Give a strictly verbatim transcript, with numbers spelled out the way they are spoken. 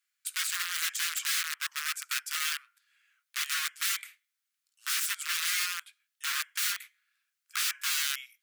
specifically the teams who were Brooklyn Nets at that time. But you would think lessons were learned. You would think that the